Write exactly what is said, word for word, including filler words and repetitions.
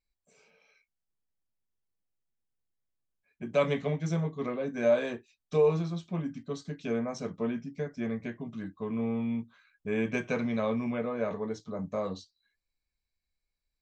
Y también como que se me ocurre la idea de todos esos políticos que quieren hacer política tienen que cumplir con un eh, determinado número de árboles plantados.